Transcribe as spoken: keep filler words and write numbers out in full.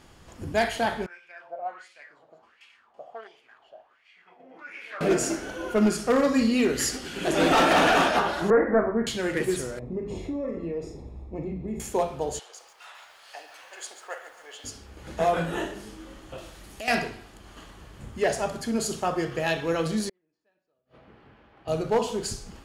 The next shack that I respect is the Holy Shack. It's from his early years as a great revolutionary to his right. mature years when he rethought Bolshevism and drew some corrective provisions. Um, Andy. Yes, opportunist is probably a bad word. I was using it in the sense of uh, the Bolsheviks